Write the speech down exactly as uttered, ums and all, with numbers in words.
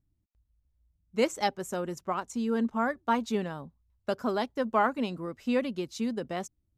This episode is brought to you in part by Juno, the collective bargaining group here to get you the best